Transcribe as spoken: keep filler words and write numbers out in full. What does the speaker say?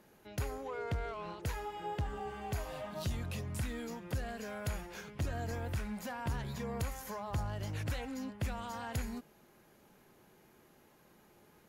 the world. You could do better, better than that. You're a fraud, thank God.